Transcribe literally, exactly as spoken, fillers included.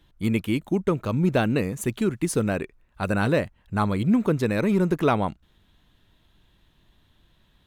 இன்னிக்கு கூட்டம் கம்மி தான்னு செக்யூரிட்டி சொன்னாரு, அதனால நாம இன்னும் கொஞ்ச நேரம் இருந்துக்கலாமாம்.